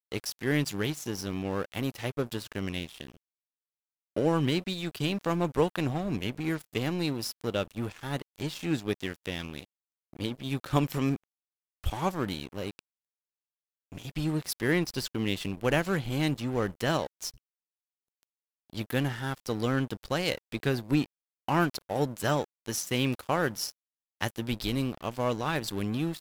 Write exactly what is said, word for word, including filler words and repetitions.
experience racism or any type of discrimination. Or maybe you came from a broken home. Maybe your family was split up. You had issues with your family. Maybe you come from poverty. Like, maybe you experienced discrimination. Whatever hand you are dealt, you're going to have to learn to play it, because we aren't all dealt the same cards at the beginning of our lives. When you